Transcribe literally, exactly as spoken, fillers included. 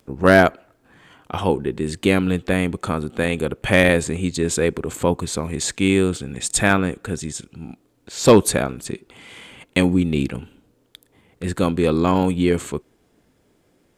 rap. I hope that this gambling thing becomes a thing of the past and he's just able to focus on his skills and his talent, because he's so talented and we need him. It's going to be a long year for